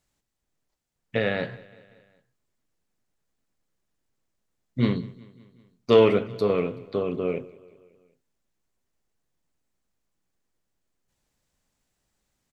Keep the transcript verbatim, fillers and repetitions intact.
Ee, hmm, doğru, doğru, doğru, doğru.